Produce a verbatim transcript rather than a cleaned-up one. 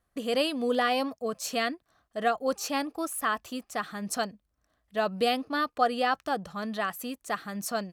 धेरै मुलायम ओछ्यान र ओछ्यानको साथी चाहन्छन् र ब्याङ्कमा पर्याप्त धनराशी चाहन्छन्।